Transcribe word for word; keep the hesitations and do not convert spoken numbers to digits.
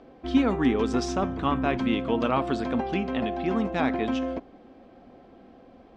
Kia Rio is a subcompact vehicle that offers a complete and appealing package